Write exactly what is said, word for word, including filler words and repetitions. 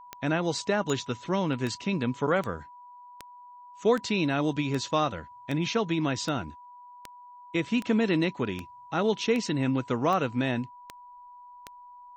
and I will establish the throne of his kingdom forever. fourteen I will be his father, and he shall be my son. If he commit iniquity, I will chasten him with the rod of men,